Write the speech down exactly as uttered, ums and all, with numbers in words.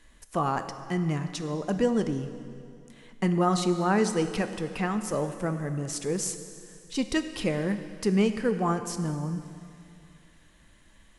thought a natural ability. And while she wisely kept her counsel from her mistress, she took care to make her wants known